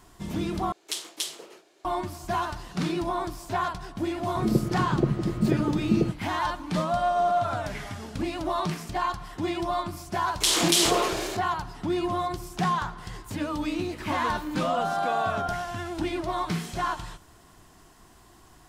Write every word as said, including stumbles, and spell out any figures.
We won't, won't stop, we won't stop, we won't stop till we have more. We won't stop, we won't stop, we won't stop, we won't stop till we have more. We won't stop.